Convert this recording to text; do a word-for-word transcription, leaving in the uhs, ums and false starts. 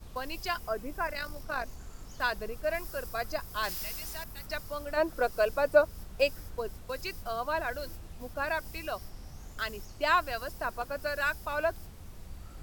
कंपनीच्या अधिकाऱ्यांमुखार सादरीकरण करपाच्या आदल्या दिसा ताच्या पंगडान प्रकल्पाचो एक पचपचीत अहवाल हाडून मुखार आपटिलो आनी त्या वेवस्थापकाचो राग पावलो